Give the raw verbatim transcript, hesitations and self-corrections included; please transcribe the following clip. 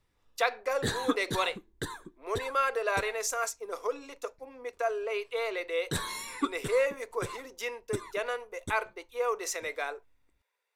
caggal duuɗe gore monument de la renaissance ina hollita ummital leyɗeele ɗe ina heewi ko hirjinta jananɓe arde ƴeewde Sénégal